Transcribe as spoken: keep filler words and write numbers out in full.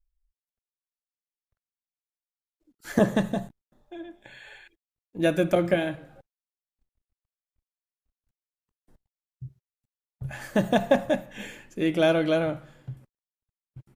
Ya te toca. Sí, claro, claro.